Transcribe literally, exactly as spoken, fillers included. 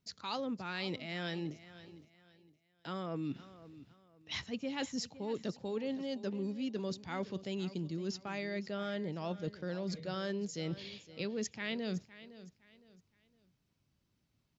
Columbine, and um like it has this quote, the quote in it, the movie, the most powerful thing you can do is fire a gun, and all of the colonel's guns, and it was kind of